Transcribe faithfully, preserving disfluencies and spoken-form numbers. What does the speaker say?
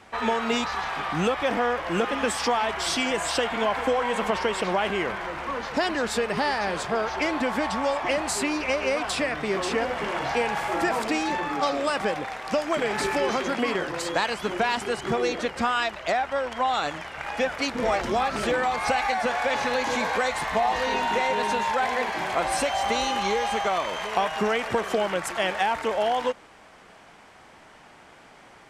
Monique, look at her, look at the stride. She is shaking off four years of frustration right here. Henderson has her individual N C A A championship in fifty eleven, the women's four hundred meters. That is the fastest collegiate time ever run. fifty point one zero seconds officially. She breaks Pauline Davis's record of sixteen years ago. A great performance, and after all the